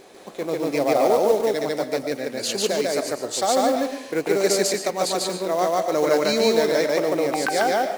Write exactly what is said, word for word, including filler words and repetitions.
Porque no de un día para otro, queremos también tener mesura y ser responsable, pero creo que sí estamos haciendo un trabajo colaborativo, le agradezco a la universidad